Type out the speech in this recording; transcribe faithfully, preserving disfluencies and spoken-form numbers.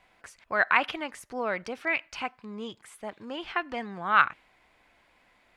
where I can explore different techniques that may have been lost.